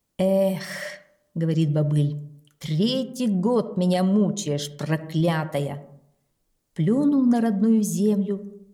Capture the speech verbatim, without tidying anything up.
«Эх, — говорит бобыль, — третий год меня мучаешь, проклятая!» Плюнул на родную землю